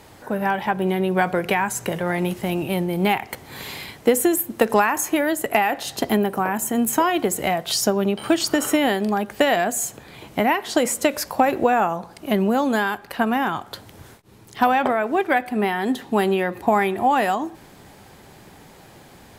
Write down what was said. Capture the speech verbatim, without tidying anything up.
without having any rubber gasket or anything in the neck. This is, the glass here is etched and the glass inside is etched. So when you push this in like this, it actually sticks quite well and will not come out. However, I would recommend when you're pouring oil